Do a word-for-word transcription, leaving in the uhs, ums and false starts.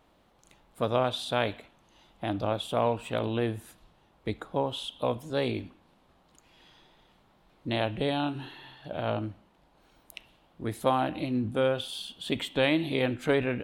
for thy sake, and thy soul shall live because of thee. Now down um, we find in verse sixteen, he entreated